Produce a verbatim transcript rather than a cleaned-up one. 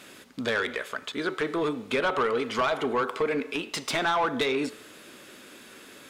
Very different. These are people who get up early, drive to work, put in eight to ten hour days.